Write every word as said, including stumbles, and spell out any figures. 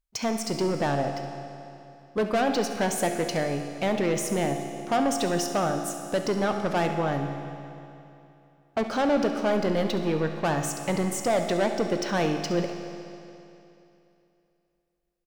Tends to do about it. Lagrange's press secretary, Andrea Smith, promised a response, but did not provide one. O'Connell declined an interview request and instead directed the Tyee to an